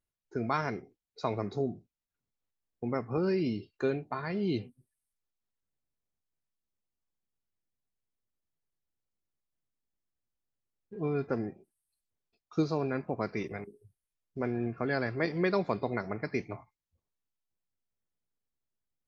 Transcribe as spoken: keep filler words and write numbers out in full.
ถึงบ้านสองสามทุ่มผมแบบเฮ้ยเกินไปเออแต่คือโซนนั้นปกติมันมันเขาเรียกอะไรไม่ไม่ต้องฝนตกหนักมันก็ติดเนาะ